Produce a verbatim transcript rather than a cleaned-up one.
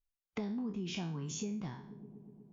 但目的上为先的。